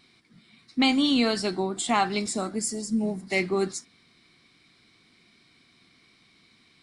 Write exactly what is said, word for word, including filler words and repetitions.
Many years ago, traveling circuses moved their goods